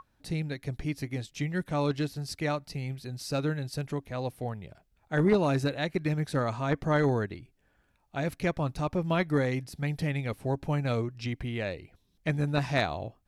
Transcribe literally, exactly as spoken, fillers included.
team that competes against junior colleges and scout teams in Southern and Central California. I realize that academics are a high priority. I have kept on top of my grades, maintaining a four point oh G P A. And then the how.